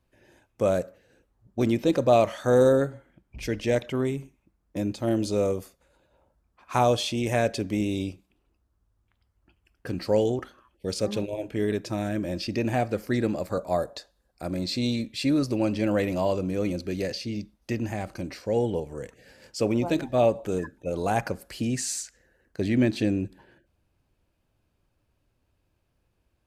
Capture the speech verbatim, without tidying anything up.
But when you think about her trajectory in terms of how she had to be controlled for such a Mhm. long period of time, and she didn't have the freedom of her art. I mean, she she was the one generating all the millions, but yet she didn't have control over it. So when you think Right. about the the lack of peace, because you mentioned